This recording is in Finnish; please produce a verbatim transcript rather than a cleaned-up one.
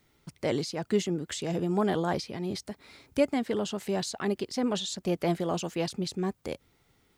periaatteellisia kysymyksiä, hyvin monenlaisia niistä. Tieteen filosofiassa, ainakin semmoisessa tieteen filosofiassa, missä mä te-